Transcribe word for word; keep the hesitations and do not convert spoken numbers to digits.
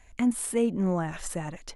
And Satan laughs at it.